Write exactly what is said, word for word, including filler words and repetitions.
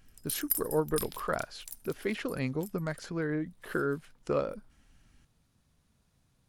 the supraorbital crest, the facial angle, the maxillary curve, the